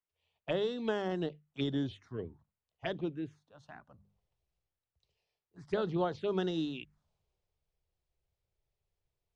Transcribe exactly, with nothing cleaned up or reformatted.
Amen. It is true. How could this just happen? This tells you why so many